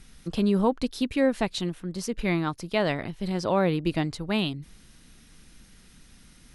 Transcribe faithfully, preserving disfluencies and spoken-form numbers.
Can you hope to keep your affection from disappearing altogether if it has already begun to wane?